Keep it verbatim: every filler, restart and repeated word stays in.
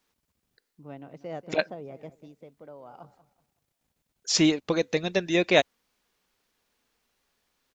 Bueno, ese dato no Cla- sabía que así se probaba. sí, porque tengo entendido que